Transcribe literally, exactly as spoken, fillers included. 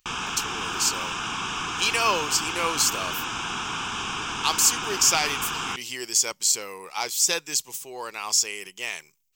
tour. So he knows, he knows stuff. I'm super excited for you to hear this episode. I've said this before and I'll say it again.